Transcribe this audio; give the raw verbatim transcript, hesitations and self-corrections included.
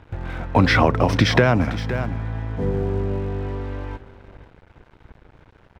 und schaut auf die Sterne.